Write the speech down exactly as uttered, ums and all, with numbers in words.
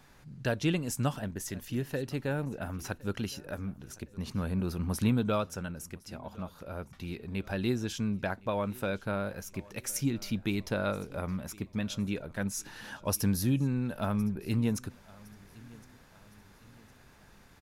Darjeeling ist noch ein bisschen vielfältiger. Ähm, es hat wirklich, ähm, es gibt nicht nur Hindus und Muslime dort, sondern es gibt ja auch noch äh, die nepalesischen Bergbauernvölker, es gibt Exil-Tibeter, ähm, es gibt Menschen, die ganz aus dem Süden ähm, Indiens gekommen